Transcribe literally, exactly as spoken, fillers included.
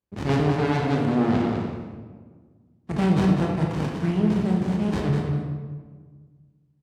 Brain sensation.